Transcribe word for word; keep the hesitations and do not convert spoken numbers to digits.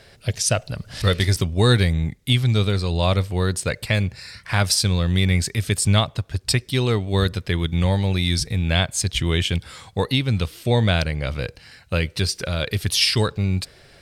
accept them. Right, because the wording, even though there's a lot of words that can have similar meanings, if it's not the particular word that they would normally use in that situation, or even the formatting of it, like just uh, if it's shortened